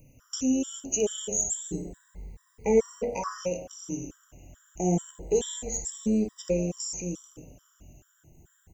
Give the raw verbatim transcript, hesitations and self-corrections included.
T J C, N I E, and A C J C.